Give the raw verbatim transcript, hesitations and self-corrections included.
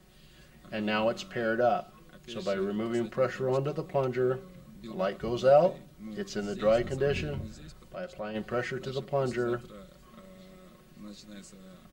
and now it's paired up. So by removing pressure onto the plunger, the light goes out, it's in the dry condition. By applying pressure to the plunger,